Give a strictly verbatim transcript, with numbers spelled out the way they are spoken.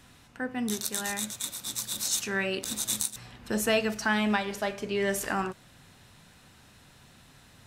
perpendicular, straight. For the sake of time, I just like to do this on